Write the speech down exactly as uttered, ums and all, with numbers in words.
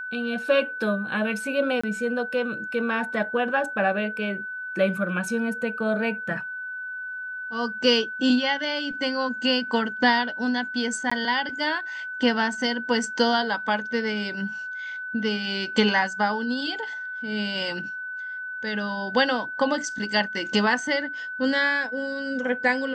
En efecto, a ver, sígueme diciendo qué, qué más te acuerdas para ver que la información esté correcta. Ok, y ya de ahí tengo que cortar una pieza larga que va a ser pues toda la parte de, de que las va a unir. eh, pero bueno, ¿cómo explicarte? Que va a ser una, un rectángulo